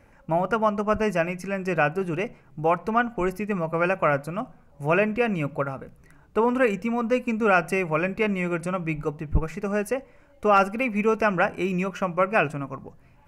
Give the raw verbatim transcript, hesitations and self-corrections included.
মমতা বন্দ্যোপাধ্যায় জানিয়েছিলেন যে রাজ্য জুড়ে বর্তমান পরিস্থিতি মোকাবেলা করার জন্য ভলেন্টিয়ার নিয়োগ করা হবে। তো বন্ধুরা, ইতিমধ্যেই কিন্তু রাজ্যে ভলেন্টিয়ার নিয়োগের জন্য বিজ্ঞপ্তি প্রকাশিত হয়েছে। তো আজকের এই ভিডিওতে আমরা এই নিয়োগ সম্পর্কে আলোচনা করব।